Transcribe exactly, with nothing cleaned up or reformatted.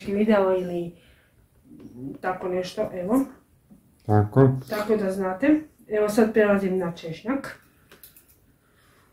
video ili tako nešto, evo. Tako. Tako da znate. Evo sad prelazim na češnjak.